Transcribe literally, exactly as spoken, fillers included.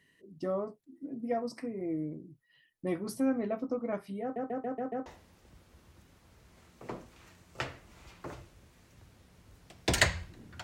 Yo, digamos que me gusta también la fotografía.